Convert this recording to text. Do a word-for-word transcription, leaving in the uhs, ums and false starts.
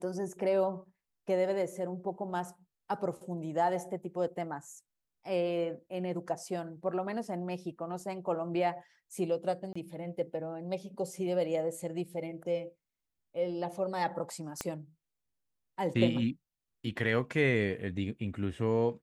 Entonces creo que debe de ser un poco más a profundidad este tipo de temas eh, en educación, por lo menos en México. No sé en Colombia si lo tratan diferente, pero en México sí debería de ser diferente eh, la forma de aproximación al sí, tema. Y, y creo que incluso